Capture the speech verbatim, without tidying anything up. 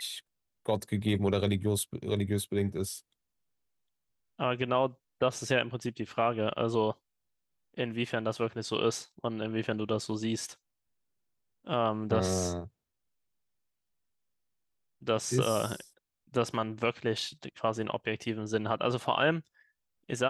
nicht Gott gegeben oder religiös, religiös bedingt ist. Aber genau das ist ja im Prinzip die Frage. Also inwiefern das wirklich so ist und inwiefern du das so siehst. Ähm, dass, Äh, dass, äh, ist, dass man wirklich quasi einen objektiven Sinn hat. Also vor allem, ich sag